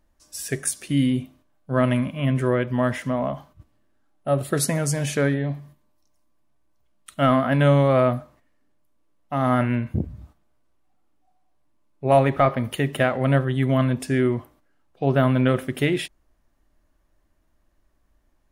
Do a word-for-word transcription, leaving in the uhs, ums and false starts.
six P running Android Marshmallow. Uh, the first thing I was going to show you, uh, I know uh, on Lollipop and KitKat, whenever you wanted to pull down the notification,